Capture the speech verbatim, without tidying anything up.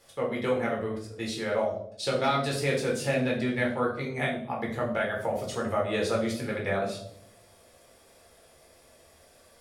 but we don't have a booth this year at all. So now I'm just here to attend and do networking, and I've been coming back and forth for twenty-five years. I used to live in Dallas.